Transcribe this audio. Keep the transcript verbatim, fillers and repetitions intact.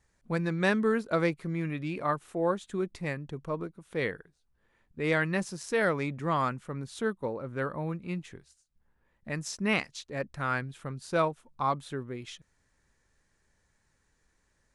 When the members of a community are forced to attend to public affairs, they are necessarily drawn from the circle of their own interests and snatched at times from self-observation.